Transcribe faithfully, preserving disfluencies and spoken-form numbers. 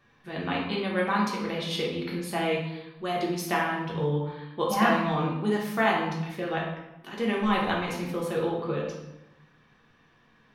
And like in a romantic relationship, you can say, where do we stand, or what's yeah. going on. With a friend, I feel like, I don't know why, but that makes me feel so awkward.